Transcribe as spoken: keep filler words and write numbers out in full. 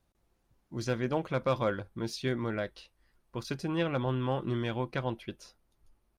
Vous avez donc la parole, monsieur Molac, pour soutenir l'amendement numéro quarante-huit.